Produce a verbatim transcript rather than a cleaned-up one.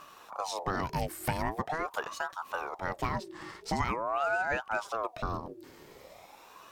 This has been a fan of the podcast. Thank you for the podcast. This is a really interesting opinion.